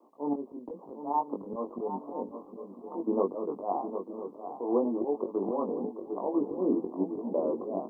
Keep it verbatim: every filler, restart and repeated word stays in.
Only if you get the back of the Northian thing, there'd be no doubt of that. But when you woke every morning, always knew that you'd been there again.